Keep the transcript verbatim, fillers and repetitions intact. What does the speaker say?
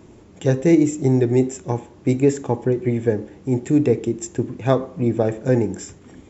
Cathay is in the midst of biggest corporate revamp in two decades to help revive earnings